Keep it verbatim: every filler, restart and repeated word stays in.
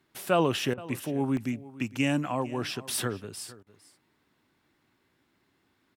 fellowship before we be, begin our worship service.